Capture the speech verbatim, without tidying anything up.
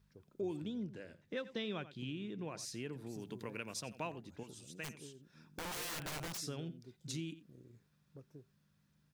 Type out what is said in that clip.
Olinda. Eu tenho aqui no acervo do programa São Paulo de todos os tempos uma gravação de